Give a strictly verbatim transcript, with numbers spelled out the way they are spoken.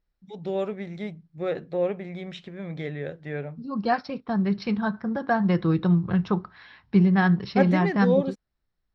Bu doğru bilgi, bu doğru bilgiymiş gibi mi geliyor diyorum. Yok, gerçekten de Çin hakkında ben de duydum. Çok bilinen Ha değil mi? şeylerden Doğru. biri.